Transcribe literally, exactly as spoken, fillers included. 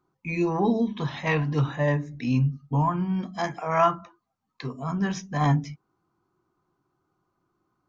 You would have to have been born an Arab to understand.